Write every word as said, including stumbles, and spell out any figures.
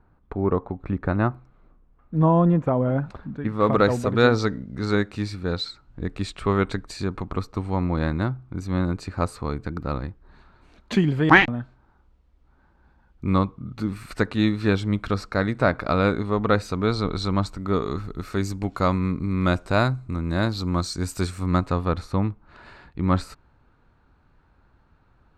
pół roku klikania. No, niecałe. I wyobraź sobie, że, że jakiś, wiesz, jakiś człowieczek ci się po prostu włamuje, nie? Zmienia ci hasło i tak dalej. Chill, wyjebane. No, w takiej, wiesz, mikroskali tak, ale wyobraź sobie, że, że masz tego Facebooka metę, no nie? Że masz, jesteś w metaversum i masz